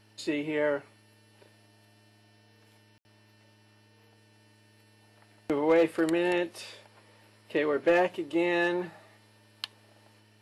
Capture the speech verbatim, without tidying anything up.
See here. Move away for a minute. Okay, we're back again.